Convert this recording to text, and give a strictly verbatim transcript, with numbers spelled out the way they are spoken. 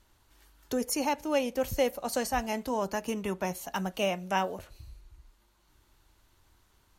Dwyt ti heb ddweud wrthyf os oes angen dod ag unrhyw beth am y gêm fawr.